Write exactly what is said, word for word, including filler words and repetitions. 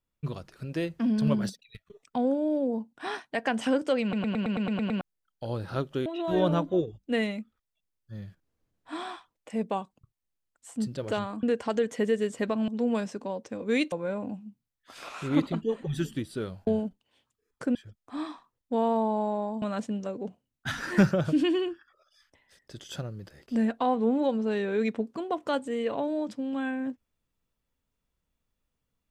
것 같아요. 근데 정말 음. 맛있긴 해요. 어. 약간 자극적인 어 자극적이고 어 좋아요. 시원하고 네. 네. 대박. 진짜 진짜. 맛있는 근데 다들 제제제 제방 너무 맛있을 것 같아요. 웨이팅 봐요. 웨이팅 쪼끔 있을 수도 있어요. 예. 어. 근 그쵸. 와 원하신다고. 진짜 추천합니다 여기. 네. 아 너무 감사해요. 여기 볶음밥까지 어 정말